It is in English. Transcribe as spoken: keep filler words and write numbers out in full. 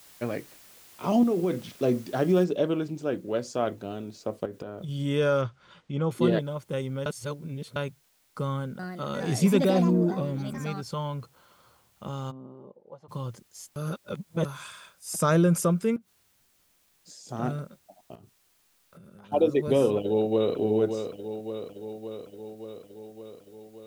And like, I don't know what like. Have you guys ever listened to like West Side Gun stuff like that? Yeah, you know, funny Yeah, enough that you mentioned this guy Gun. Uh, is he the guy who um made the song? Uh, what's it called? S- Uh, uh, Silent something. si- Uh, how does uh, it go? what's Like, what, what, what's